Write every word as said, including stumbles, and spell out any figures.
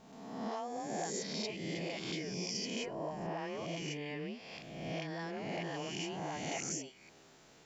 How long does it take to get to Institute of Bioengineering, Delano, N O R D by taxi?